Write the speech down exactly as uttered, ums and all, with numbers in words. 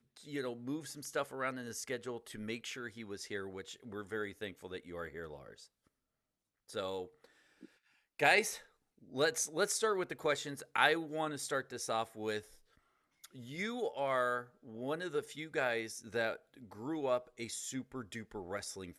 you know, move some stuff around in his schedule to make sure he was here, which we're very thankful that you are here, Lars. So, guys, let's let's start with the questions. I want to start this off with, you are one of the few guys that grew up a super duper wrestling